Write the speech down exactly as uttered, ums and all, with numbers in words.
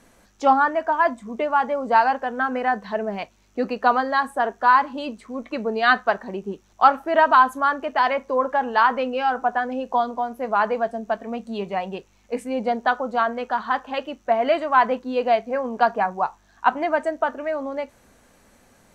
चौहान ने कहा, झूठे वादे उजागर करना मेरा धर्म है, क्योंकि कमलनाथ सरकार ही झूठ की बुनियाद पर खड़ी थी और फिर अब आसमान के तारे तोड़कर ला देंगे और पता नहीं कौन कौन से वादे वचन पत्र में किए जाएंगे। इसलिए जनता को जानने का हक है कि पहले जो वादे किए गए थे उनका क्या हुआ। अपने वचन पत्र में उन्होंने